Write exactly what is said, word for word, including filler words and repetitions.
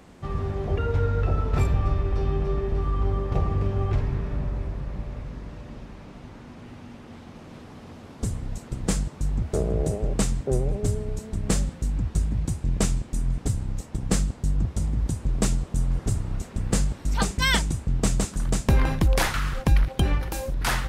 잠깐!